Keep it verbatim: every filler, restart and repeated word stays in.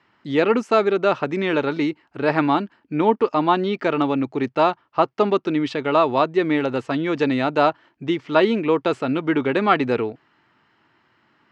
ಎರಡು ಸಾವಿರದ ಹದಿನೇಳರಲ್ಲಿ, ರೆಹಮಾನ್ ನೋಟು ಅಮಾನ್ಯೀಕರಣವನ್ನು ಕುರಿತ ಹತ್ತೊಂಬತ್ತು ನಿಮಿಷಗಳ ವಾದ್ಯಮೇಳದ ಸಂಯೋಜನೆಯಾದ ದಿ ಫ್ಲೈಯಿಂಗ್ ಲೋಟಸ್ ಅನ್ನು ಬಿಡುಗಡೆ ಮಾಡಿದರು.